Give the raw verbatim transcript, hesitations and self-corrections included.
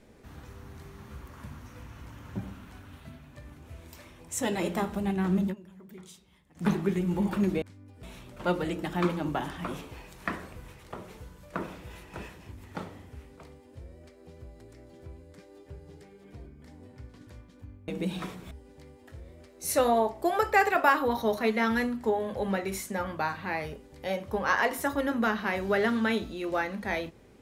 So, naitapon na namin yung garbage. At gulo-gulo yung buhok ni Beth. Pabalik na kami ng bahay. So, kung magtatrabaho ako, kailangan kong umalis ng bahay. And kung aalis ako ng bahay, walang may iwan kay